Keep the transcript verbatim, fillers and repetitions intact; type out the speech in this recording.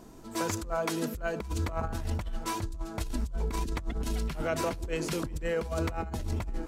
First class, we fly to Dubai. I got dog face, so we day one line.